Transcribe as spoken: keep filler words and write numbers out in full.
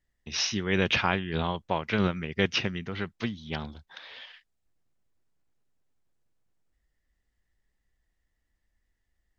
细微的差异，然后保证了每个签名都是不一样的。